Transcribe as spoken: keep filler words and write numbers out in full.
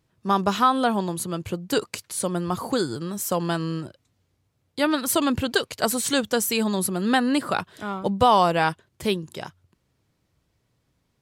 man behandlar honom som en produkt, som en maskin, som en ja men som en produkt. Alltså sluta se honom som en människa ja. och bara tänka